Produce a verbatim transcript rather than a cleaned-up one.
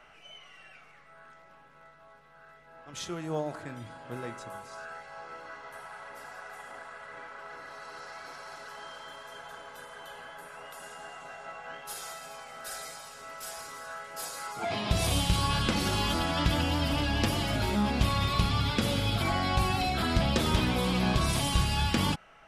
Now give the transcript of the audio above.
I'm sure you all can relate to this.